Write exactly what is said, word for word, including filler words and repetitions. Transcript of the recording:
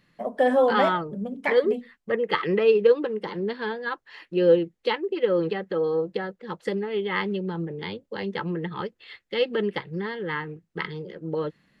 Ok hơn đấy, ờ, bên cạnh đứng đi. bên cạnh đi, đứng bên cạnh nó hớ góc, vừa tránh cái đường cho tụi cho học sinh nó đi ra, nhưng mà mình ấy quan trọng mình hỏi cái bên cạnh nó là bạn bồ